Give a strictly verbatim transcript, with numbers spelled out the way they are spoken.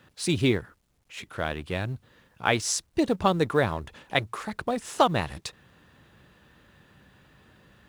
See here," she cried again, "I spit upon the ground and crack my thumb at it."